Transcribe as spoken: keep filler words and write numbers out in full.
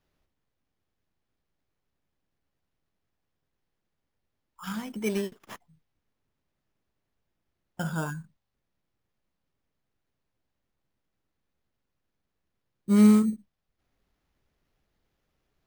Ai, que delícia. Aham. Hum,